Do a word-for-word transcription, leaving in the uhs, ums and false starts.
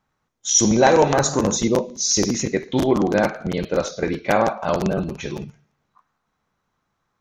Su milagro más conocido se dice que tuvo lugar mientras predicaba a una muchedumbre.